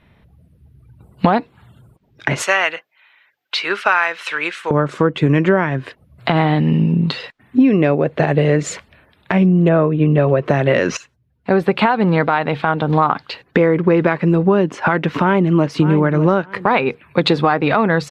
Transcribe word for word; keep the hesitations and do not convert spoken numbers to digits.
What? I said two five three four Fortuna Drive. And... You know what that is. I know you know what that is. It was the cabin nearby they found unlocked. Buried way back in the woods, hard to find unless you knew where to look. Right, which is why the owners